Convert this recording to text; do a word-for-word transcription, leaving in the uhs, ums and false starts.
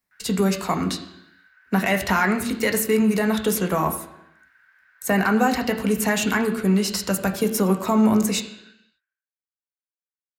durchkommt. Nach elf Tagen fliegt er deswegen wieder nach Düsseldorf. Sein Anwalt hat der Polizei schon angekündigt, dass Bakir zurückkommen und sich